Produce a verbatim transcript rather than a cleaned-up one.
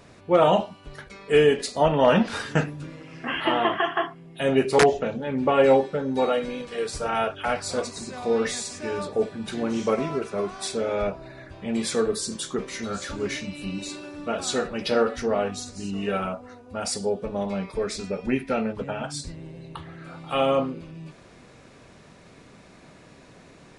Well, it's online, uh, and it's open. And by open, what I mean is that access to the course is open to anybody without uh, any sort of subscription or tuition fees. That certainly characterized the uh, massive open online courses that we've done in the past. Um,